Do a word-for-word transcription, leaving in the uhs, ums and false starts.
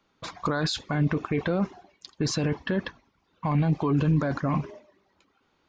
of Christ Pantocrator is erected on a golden background.